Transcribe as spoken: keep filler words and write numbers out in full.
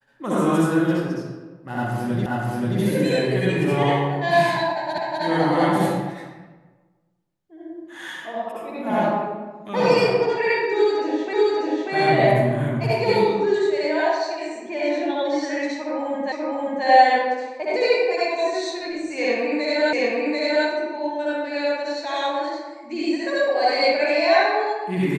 Mas a mais é mesmo. Não, fazer não, fazer isso é camisola. Eu gosto. Oh, que legal. Ai, eu Oh, encontrei tudo, tudo, está muito espera. bem. Aquele um dos, eu acho que, esse- que é jornalista nos pergunta, pergunta, então e como é que vocês se conheceram? E o Beirão, tipo, uma maior das calas, diz, então, olhei para ela,